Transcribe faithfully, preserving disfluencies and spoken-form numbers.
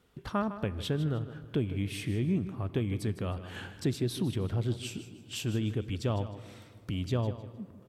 它本身呢，对于学运啊，对于这个这些诉求，它是持持的一个比较比较